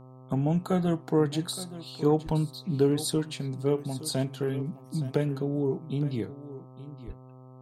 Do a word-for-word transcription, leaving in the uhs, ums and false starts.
Among other projects, he opened the Research and Development Center in Bengaluru, India.